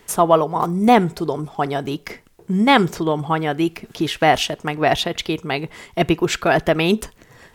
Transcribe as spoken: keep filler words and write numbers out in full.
szavalom a nem tudom hanyadik, nem tudom hanyadik kis verset, meg versecskét, meg epikus költeményt,